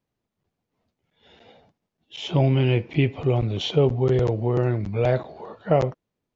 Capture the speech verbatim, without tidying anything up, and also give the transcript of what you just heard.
So many people on the subway are wearing black workout